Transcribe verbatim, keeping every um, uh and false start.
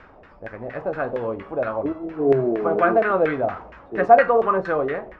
Genial. Este sale todo hoy, Furia de Dragón. Uh, con cuarenta menos de vida. Sí. Te sale todo con ese hoy, ¿eh?